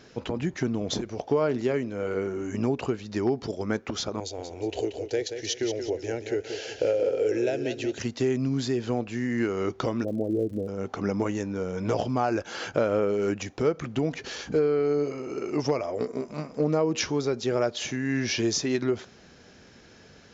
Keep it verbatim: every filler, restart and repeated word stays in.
Entendu que non, c'est pourquoi il y a une, euh, une autre vidéo pour remettre tout ça dans un, un autre contexte, puisqu'on voit bien que euh, la médiocrité nous est vendue euh, comme la moyenne, euh, comme la moyenne euh, normale euh, du peuple. Donc euh, voilà, on, on, on a autre chose à dire là-dessus. J'ai essayé de le